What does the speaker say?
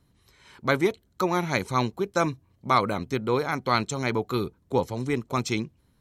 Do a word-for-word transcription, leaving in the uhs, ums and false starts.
Bài viết Công an Hải Phòng quyết tâm bảo đảm tuyệt đối an toàn cho ngày bầu cử của phóng viên Quang Chính.